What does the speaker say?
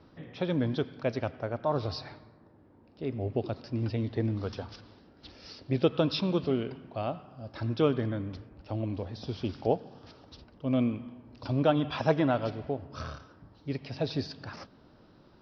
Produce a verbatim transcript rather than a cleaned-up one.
최종 면접까지 갔다가 떨어졌어요. 게임 오버 같은 인생이 되는 거죠. 믿었던 친구들과 단절되는 경험도 했을 수 있고, 또는 건강이 바닥이 나가지고 하, 이렇게 살 수 있을까?